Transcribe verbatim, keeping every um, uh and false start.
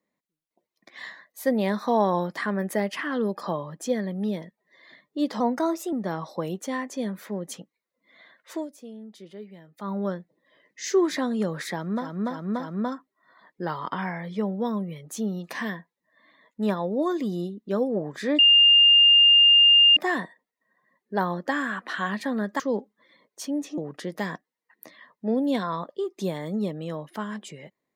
四年后，他们在岔路口见了面，一同高兴地回家见父亲。父亲指着远方问：“树上有什么什么什么？”老二用望远镜一看，鸟窝里有五只蛋。老大爬上了大树，轻轻五只蛋，母鸟一点也没有发觉。